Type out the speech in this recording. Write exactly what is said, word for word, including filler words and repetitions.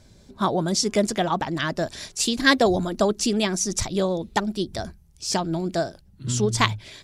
好，我们是跟这个老板拿的，其他的我们都尽量是采用当地的小农的蔬菜、嗯、